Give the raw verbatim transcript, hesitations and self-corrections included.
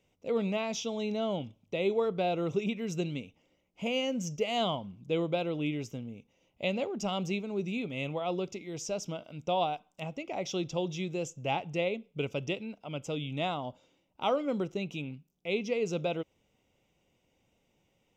They were nationally known. They were better leaders than me. Hands down, they were better leaders than me. And there were times even with you, man, where I looked at your assessment and thought, and I think I actually told you this that day, but if I didn't, I'm going to tell you now. I remember thinking, A J is a better